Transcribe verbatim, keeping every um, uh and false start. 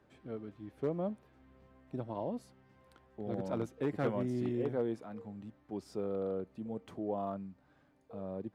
über die Firma. Geh doch mal raus. Und da gibt es alles L K W. Können wir uns die L K Ws angucken, die Busse, die Motoren, äh, die